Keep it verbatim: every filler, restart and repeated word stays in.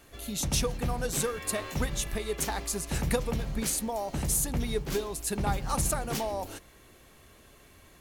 He's choking on a Zyrtec, rich pay your taxes, government be small, send me your bills tonight, I'll sign them all.